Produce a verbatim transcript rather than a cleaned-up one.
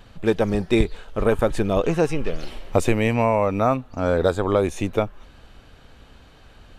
completamente refaccionado. ¿Es así, Intendente? Así mismo, Hernán, eh, gracias por la visita.